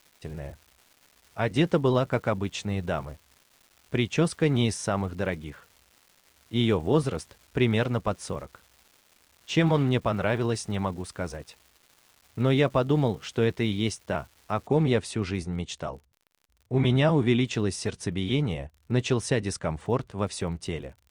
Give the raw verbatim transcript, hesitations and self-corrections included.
Одета была, как обычные дамы. Прическа не из самых дорогих. Ее возраст примерно под сорок. Чем он мне понравилось, не могу сказать. Но я подумал, что это и есть та, о ком я всю жизнь мечтал. У меня увеличилось сердцебиение, начался дискомфорт во всем теле.